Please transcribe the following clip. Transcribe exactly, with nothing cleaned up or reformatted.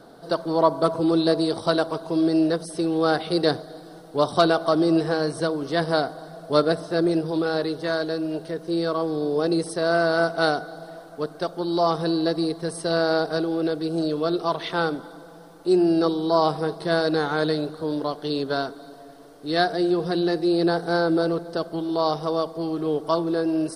اتقوا ربكم الذي خلقكم من نفس واحدة وخلق منها زوجها وبث منهما رجالا كثيرا ونساء واتقوا الله الذي تساءلون به والأرحام إن الله كان عليكم رقيبا. يا أيها الذين آمنوا اتقوا الله وقولوا قولا